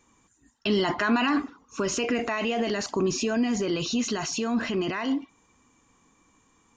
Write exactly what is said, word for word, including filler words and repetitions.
En la Cámara fue secretaria de las comisiones de Legislación General,